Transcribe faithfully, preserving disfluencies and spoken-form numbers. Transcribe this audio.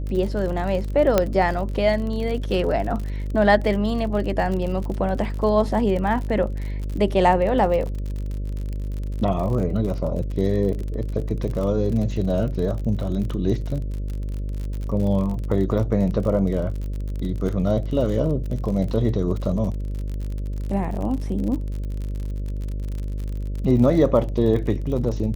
empiezo de una vez, pero ya no queda ni de que, bueno, no la termine porque también me ocupo en otras cosas y demás, pero de que la veo, la veo. Ah, bueno, ya sabes que esta que te acabo de mencionar, te vas a apuntarla en tu lista como películas pendientes para mirar. Y pues una vez que la veas, me comentas si te gusta o no. Claro, sí. Y no, y aparte de películas de acción